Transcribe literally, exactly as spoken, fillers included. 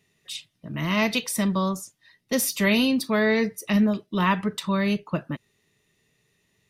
the magic symbols, the strange words, and the laboratory equipment.